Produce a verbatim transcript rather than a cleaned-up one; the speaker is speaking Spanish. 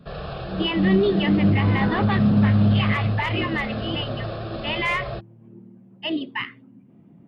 Siendo un niño se trasladó con su familia al barrio madrileño de La Elipa.